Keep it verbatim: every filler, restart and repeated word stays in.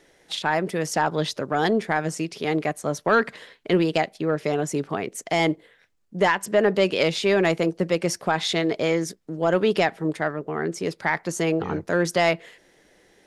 time to establish the run, Travis Etienne gets less work and we get fewer fantasy points. And that's been a big issue. And I think the biggest question is, what do we get from Trevor Lawrence? He is practicing yeah. on Thursday.